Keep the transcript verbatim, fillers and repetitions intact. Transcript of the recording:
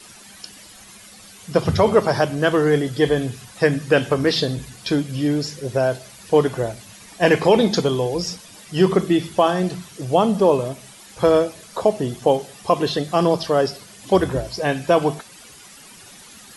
The photographer had never really given him them permission to use that photograph. And according to the laws, you could be fined one dollar per copy for publishing unauthorized photographs, and that would